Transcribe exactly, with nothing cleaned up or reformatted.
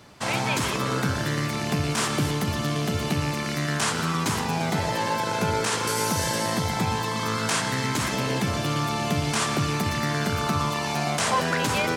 Envoyez